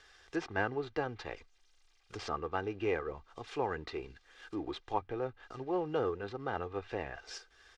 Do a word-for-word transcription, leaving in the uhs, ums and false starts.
This man was Dante, the son of Alighiero, a Florentine, who was popular and well known as a man of affairs.